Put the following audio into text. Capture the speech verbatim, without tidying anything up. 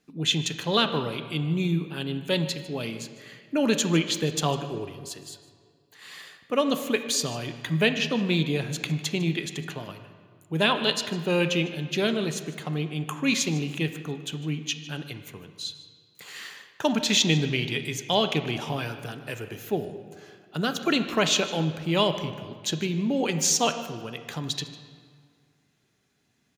wishing to collaborate in new and inventive ways in order to reach their target audiences. But on the flip side, conventional media has continued its decline, with outlets converging and journalists becoming increasingly difficult to reach and influence. Competition in the media is arguably higher than ever before, and that's putting pressure on P R people to be more insightful when it comes to